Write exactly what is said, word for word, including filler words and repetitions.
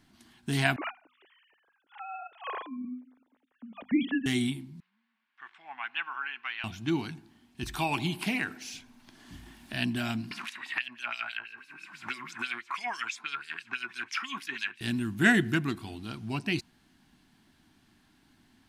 They have they perform. I've never heard anybody else do it. It's called He Cares. And, um, and uh, the, the chorus, the, the, the truth in it, and they're very biblical. The, what they